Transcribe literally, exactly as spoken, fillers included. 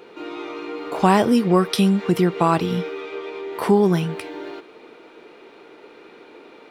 quietly working with your body, cooling,